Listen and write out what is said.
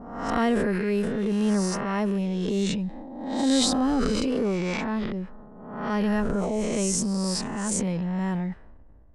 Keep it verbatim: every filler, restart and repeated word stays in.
I agree her demeanor was lively and engaging, and her smile particularly attractive, lighting up her whole face in the most fascinating manner.